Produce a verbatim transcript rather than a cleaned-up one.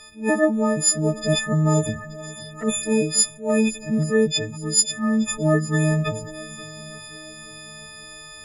The voice looked at her mother. Her face, white and rigid, was turned toward Randall.